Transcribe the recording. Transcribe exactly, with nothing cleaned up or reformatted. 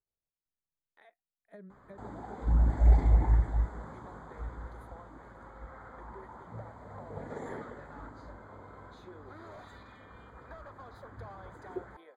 None of us are dying down here.